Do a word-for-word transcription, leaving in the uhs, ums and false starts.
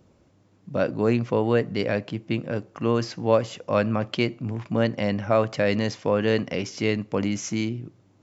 but going forward they are keeping a close watch on market movement and how China's foreign exchange policy